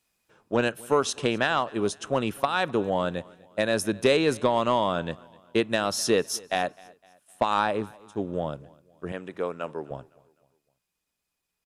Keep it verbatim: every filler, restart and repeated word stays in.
When it first came out, it was twenty-five to one, and as the day has gone on, it now sits at five to one for him to go number one.